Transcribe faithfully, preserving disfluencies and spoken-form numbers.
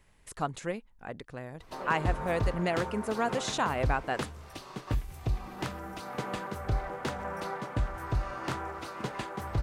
country, I declared. I have heard that Americans are rather shy about that.